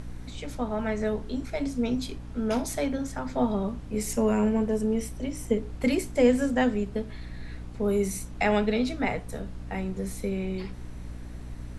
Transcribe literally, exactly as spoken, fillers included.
de forró, mas eu infelizmente não sei dançar forró. Isso é uma das minhas trice- tristezas da vida, pois é uma grande meta ainda ser